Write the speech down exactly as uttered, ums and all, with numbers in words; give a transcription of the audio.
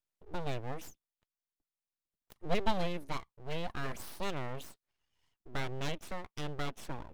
believers, we believe that we are sinners by nature and by choice.